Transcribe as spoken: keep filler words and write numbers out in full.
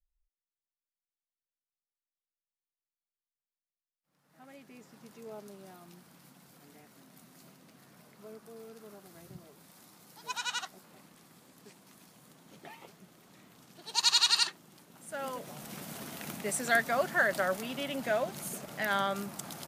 How many days did you do on the, um, eleven. What, what about on the right away? Okay. So, this is our goat herd, our weed-eating goats. Um,